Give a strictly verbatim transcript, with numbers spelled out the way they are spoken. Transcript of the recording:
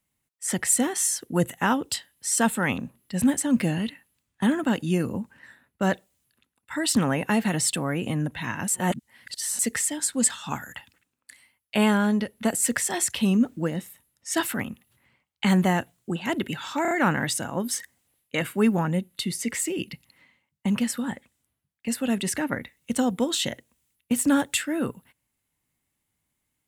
Success without suffering. Doesn't that sound good? I don't know about you, but personally, I've had a story in the past that success was hard, and that success came with suffering, and that we had to be hard on ourselves if we wanted to succeed. And guess what? Guess what I've discovered? It's all bullshit. It's not true.